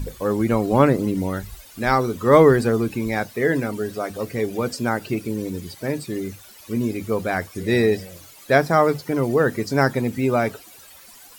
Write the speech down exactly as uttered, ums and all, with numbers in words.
or we don't want it anymore. Now the growers are looking at their numbers like, okay, what's not kicking in the dispensary? We need to go back to this. That's how it's going to work. It's not going to be like,